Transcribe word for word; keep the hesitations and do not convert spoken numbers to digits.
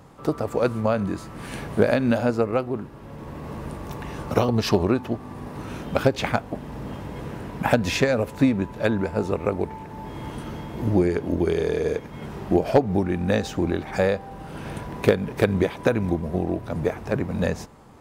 حطيتها فؤاد المهندس لأن هذا الرجل رغم شهرته ما خدش حقه. محدش يعرف طيبة قلب هذا الرجل و و وحبه للناس وللحياة. كان كان بيحترم جمهوره وكان بيحترم الناس.